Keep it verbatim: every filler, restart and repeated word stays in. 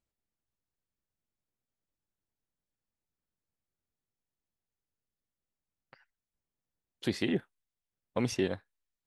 Suicídio? Homicídio, né?